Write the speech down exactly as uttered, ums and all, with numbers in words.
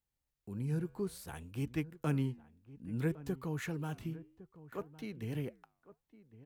उनीहरूको साङ्गीतिक अनि नृत्य कौशलमाथि कति धेरै